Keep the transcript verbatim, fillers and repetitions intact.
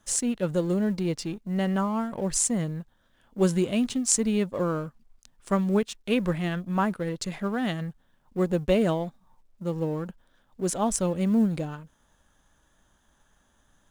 seat of the lunar deity Nannar or Sin, was the ancient city of Ur, from which Abraham migrated to Haran, where the Baal, the Lord, was also a moon god.